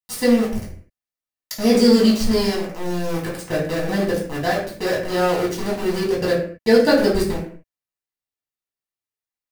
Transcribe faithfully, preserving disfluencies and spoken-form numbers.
Я делаю личные, как сказать, менторство, да, я очень много людей, которые... Я вот как, допустим,